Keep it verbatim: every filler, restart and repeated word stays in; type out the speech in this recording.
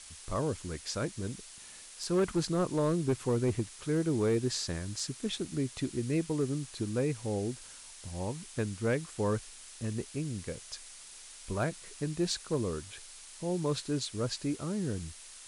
powerful excitement, so it was not long before they had cleared away the sand sufficiently to enable them to lay hold of and drag forth an ingot, black and discoloured, almost as rusty iron,